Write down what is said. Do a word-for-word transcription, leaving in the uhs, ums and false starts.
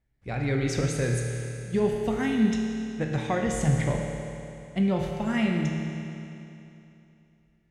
The audio resource says, you'll find that the heart is central, and you'll find